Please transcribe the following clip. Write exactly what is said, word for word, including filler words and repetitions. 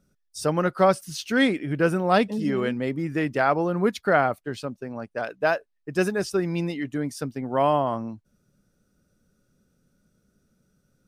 someone across the street who doesn't like mm-hmm. you, and maybe they dabble in witchcraft or something like that. That it doesn't necessarily mean that you're doing something wrong.